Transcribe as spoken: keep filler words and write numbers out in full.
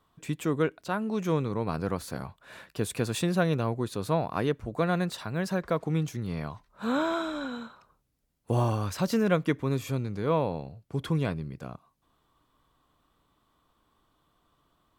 뒤쪽을 짱구존으로 만들었어요. 계속해서 신상이 나오고 있어서 아예 보관하는 장을 살까 고민 중이에요. 와, 사진을 함께 보내주셨는데요. 보통이 아닙니다.